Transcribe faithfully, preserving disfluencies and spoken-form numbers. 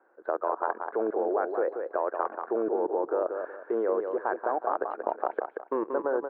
遭高喊中国万岁，高唱中国国歌，并有西汉脏话的情况发生。嗯，那么